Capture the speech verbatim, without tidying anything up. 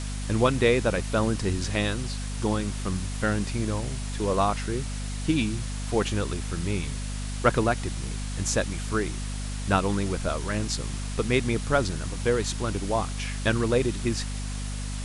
And one day that I fell into his hands, going from Ferentino to Alatri, he, fortunately for me, recollected me and set me free, not only without ransom, but made me a present of a very splendid watch, and related his